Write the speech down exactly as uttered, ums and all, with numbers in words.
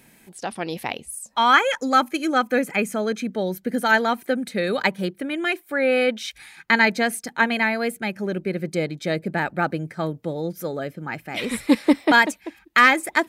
stuff on your face. I love that you love those Aceology balls because I love them too. I keep them in my fridge and I just, I mean, I always make a little bit of a dirty joke about rubbing cold balls all over my face. But as a